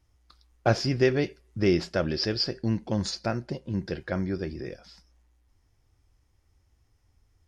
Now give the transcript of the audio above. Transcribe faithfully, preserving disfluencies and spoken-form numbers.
Así debe de establecerse un constante intercambio de ideas.